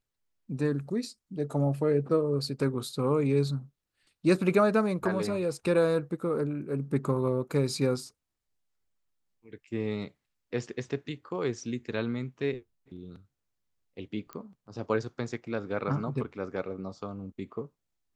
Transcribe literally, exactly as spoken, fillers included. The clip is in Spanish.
del quiz, de cómo fue todo, si te gustó y eso. Y explícame también cómo Dale, sabías que era el pico, el, el pico que decías. porque este, este pico es literalmente el, el pico. O sea, por eso pensé que las garras Ah, no, de, porque las garras no son un pico.